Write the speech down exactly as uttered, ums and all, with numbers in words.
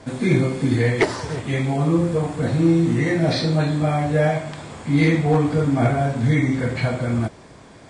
होती है ये बोलो तो कहीं ये न समझ में आ जाए कि ये बोलकर महाराज भीड़ इकट्ठा करना